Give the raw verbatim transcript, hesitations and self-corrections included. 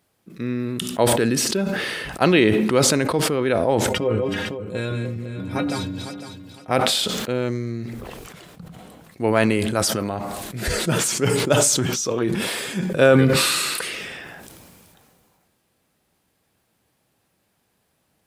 auf der Liste. André, du hast deine Kopfhörer wieder auf. Toll. Ähm, hat, hat, ähm, wobei, nee, lassen wir mal. lassen wir, lassen wir, sorry. Ähm,